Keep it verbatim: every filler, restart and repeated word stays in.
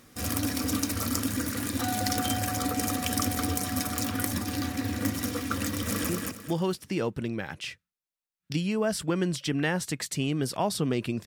will host the opening match. The U S women's gymnastics team is also making